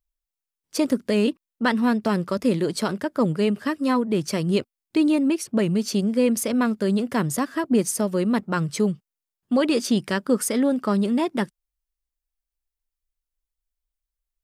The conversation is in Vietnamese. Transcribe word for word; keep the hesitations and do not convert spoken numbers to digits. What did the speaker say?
Trên thực tế, bạn hoàn toàn có thể lựa chọn các cổng game khác nhau để trải nghiệm, tuy nhiên Mix bảy mươi chín Game sẽ mang tới những cảm giác khác biệt so với mặt bằng chung. Mỗi địa chỉ cá cược sẽ luôn có những nét đặc